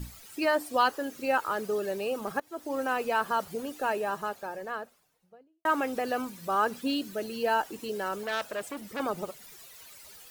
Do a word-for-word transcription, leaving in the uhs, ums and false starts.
स्य स्वातन्त्र्य आन्दोलने महत्त्वपूर्णायाः भूमिकायाः कारणात् बलियामण्डलं बाघी बलिया इति नाम्ना प्रसिद्धमभवत्।